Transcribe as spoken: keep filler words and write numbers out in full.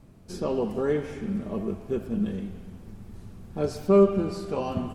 The celebration of Epiphany has focused on